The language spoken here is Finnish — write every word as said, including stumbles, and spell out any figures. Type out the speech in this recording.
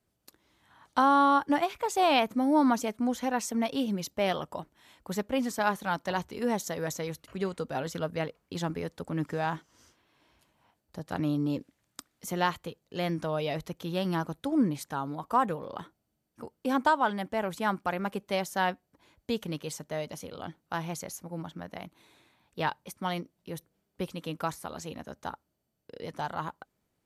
Uh, no ehkä se, että mä huomasin, että musta heräsi semmoinen ihmispelko, kun se prinsessa-astronautti lähti yhdessä yössä, just kun YouTube oli silloin vielä isompi juttu kuin nykyään. Tota niin, niin se lähti lentoon ja yhtäkkiä jengi alkoi tunnistaa mua kadulla. Ihan tavallinen perusjamppari. Mäkin tein jossain piknikissä töitä silloin, vai Hesessä, kummassa mä tein. Ja sitten mä olin just piknikin kassalla siinä tota, jotain rah-